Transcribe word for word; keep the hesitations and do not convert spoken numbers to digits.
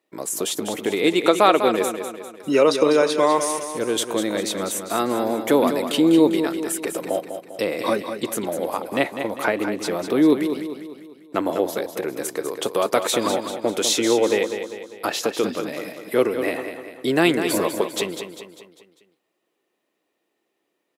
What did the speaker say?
そしてもう一人エディ笠原くんです。よろしくお願いします。よろしくお願いします。あの今日はね金曜日なんですけども、えーはい、いつもはねこの帰り道は土曜日に生放送やってるんですけど、ちょっと私の本当仕様で明日ちょっとね夜ねいないんですよこっちに。